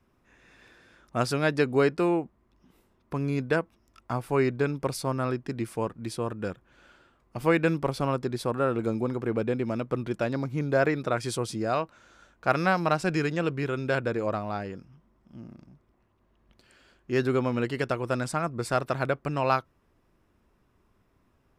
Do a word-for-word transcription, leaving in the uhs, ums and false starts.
Langsung aja, gue itu pengidap avoidant personality disorder. Avoidant personality disorder adalah gangguan kepribadian di mana penderitanya menghindari interaksi sosial karena merasa dirinya lebih rendah dari orang lain. Hmm. Ia juga memiliki ketakutan yang sangat besar terhadap penolak